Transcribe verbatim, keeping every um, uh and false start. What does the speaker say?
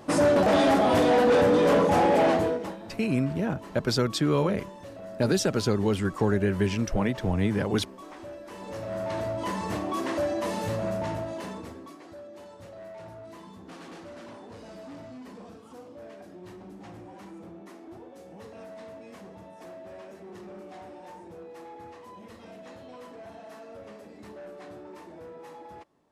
Teen, yeah, episode two oh eight. Now, this episode was recorded at Vision twenty twenty. That was